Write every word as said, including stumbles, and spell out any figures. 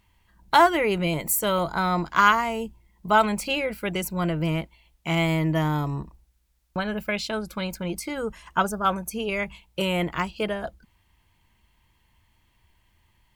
other events. So um, I volunteered for this one event, and um, one of the first shows of twenty twenty-two, I was a volunteer, and I hit up